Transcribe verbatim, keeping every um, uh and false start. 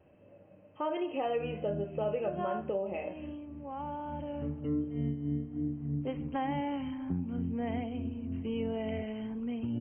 How many calories does a serving of mantou have? This land was made for you and me.